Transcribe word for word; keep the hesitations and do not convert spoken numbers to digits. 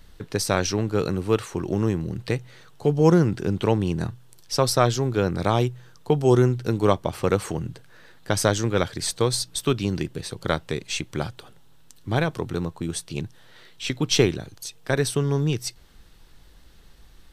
să ajungă în vârful unui munte, coborând într-o mină, sau să ajungă în rai, coborând în groapa fără fund, ca să ajungă la Hristos, studiindu-i pe Socrate și Platon. Marea problemă cu Iustin și cu ceilalți, care sunt numiți